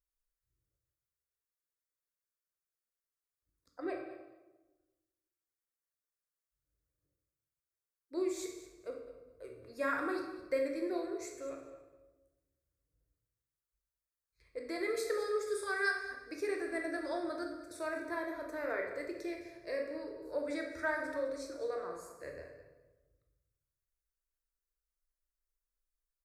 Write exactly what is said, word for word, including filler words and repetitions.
Ama bu iş ya ama denediğimde olmuştu. E, denemiştim olmuştu, sonra bir kere de denedim olmadı, sonra bir tane hata verdi. Dedi ki e, bu obje private olduğu için olamaz dedi.